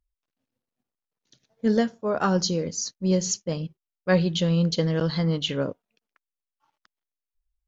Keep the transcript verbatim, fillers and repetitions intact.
He left for Algiers via Spain, where he joined General Henry Giraud.